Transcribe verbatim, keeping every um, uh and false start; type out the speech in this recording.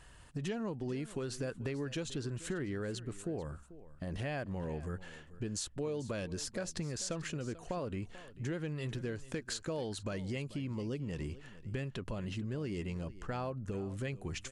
The general belief was that they were just as inferior as before, and had, moreover, been spoiled by a disgusting assumption of equality driven into their thick skulls by Yankee malignity bent upon humiliating a proud though vanquished